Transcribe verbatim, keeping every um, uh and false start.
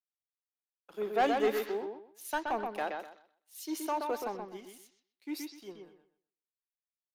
Rue Val des Faux, cinquante-quatre, six cent soixante-dix, Custines.